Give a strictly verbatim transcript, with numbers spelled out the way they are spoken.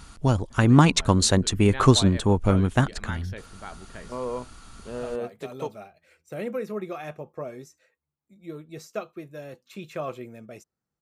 Well, I might consent to be a cousin to a poem of that kind. Oh, uh, like, I love that. So anybody's already got AirPod Pros, you're you're stuck with uh, Qi charging them basically.